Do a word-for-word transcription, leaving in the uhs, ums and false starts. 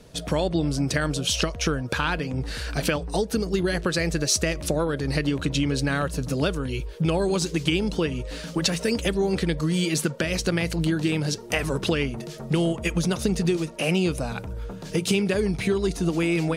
Problems in terms of structure and padding, I felt ultimately represented a step forward in Hideo Kojima's narrative delivery, nor was it the gameplay, which I think everyone can agree is the best a Metal Gear game has ever played. No, it was nothing to do with any of that. It came down purely to the way in which